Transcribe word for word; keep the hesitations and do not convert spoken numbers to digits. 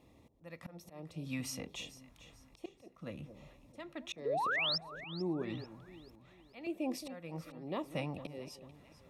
that it comes down to usage. Typically, temperatures are null. Anything starting from nothing is